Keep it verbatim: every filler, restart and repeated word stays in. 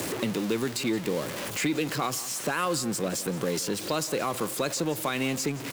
and delivered to your door. Treatment costs thousands less than braces, plus they offer flexible financing